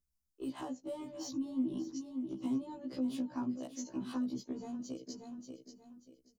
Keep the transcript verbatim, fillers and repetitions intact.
It has various meanings, depending on the cultural context and how it is presented.